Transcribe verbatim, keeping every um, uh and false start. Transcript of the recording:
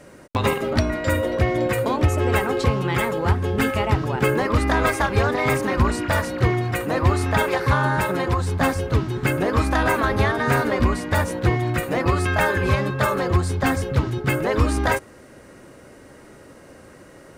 once de la noche en Managua, Nicaragua. Me gustan los aviones, me gustas tú. Me gusta viajar, me gustas tú. Me gusta la mañana, me gustas tú. Me gusta el viento, me gustas tú. Me gustas